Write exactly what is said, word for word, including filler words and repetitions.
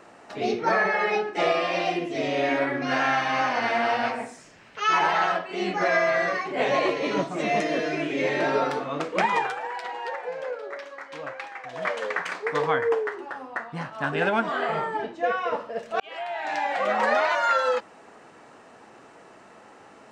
Happy birthday, dear Max. Happy birthday to you. Go hard. Yeah, down the other one. Good job.